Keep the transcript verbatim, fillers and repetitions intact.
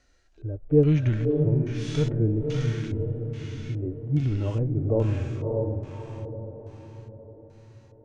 La perruche de l'éléphant peuple les les îles au nord-est de Bornéo.